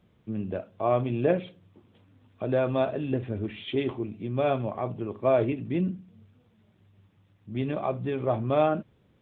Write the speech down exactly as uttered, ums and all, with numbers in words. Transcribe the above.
bölümünde amiller alâ mâ ellefehu şeyhul imâmu Abdülkâhir bin bin Abdülrahman